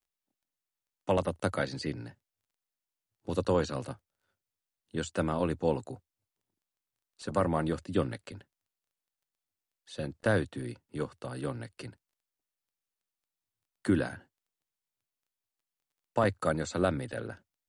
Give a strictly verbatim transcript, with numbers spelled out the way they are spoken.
Palata takaisin sinne. Mutta toisaalta, jos tämä oli polku, se varmaan johti jonnekin. Sen täytyi johtaa jonnekin. Kylään. Paikkaan, jossa lämmitellä